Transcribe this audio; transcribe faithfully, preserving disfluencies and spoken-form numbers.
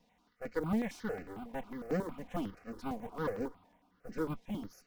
I can reassure you that you will defeat until the eye, until the peace